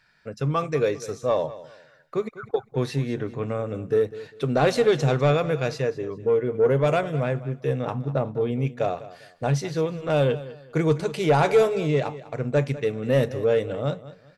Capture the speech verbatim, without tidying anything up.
전망대가 있어서 거기 꼭 보시기를 권하는데 좀 날씨를 잘 봐가며 가셔야 돼요. 뭐 이렇게 모래바람이 많이 불 때는 아무것도 안 보이니까 날씨 좋은 날 그리고 특히 야경이 아- 아름답기 때문에 두바이는